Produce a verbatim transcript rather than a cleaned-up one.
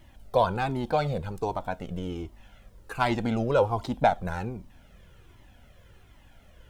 ก่อนหน้านี้ก็เห็นทำตัวปกติดีใครจะไปรู้เลยว่าเขาคิดแบบนั้น